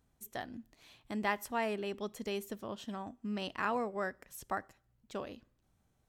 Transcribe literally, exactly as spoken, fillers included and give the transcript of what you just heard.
done. And that's why I labeled today's devotional, May Our Work Spark Joy.